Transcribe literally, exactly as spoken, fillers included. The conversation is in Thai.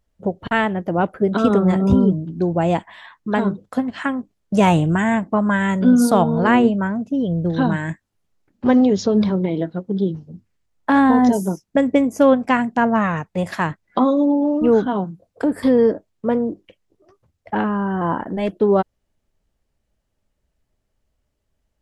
พกผ้านะแต่ว่าพื้นเที่ตรงเนี้ยที่หญิงออดูไว้อ่ะมันค่ะค่อนข้างใหญ่มากประมาณเสองไร่ออมั้งที่หญิงดูค่ะมามันอยู่โซนแถวไหนเหรอคะคุณหญิงอ่าพอจะแบบมันเป็นโซนกลางตลาดเลยค่ะอ๋ออยู่ค่ะก็คือมันอ่าในตัว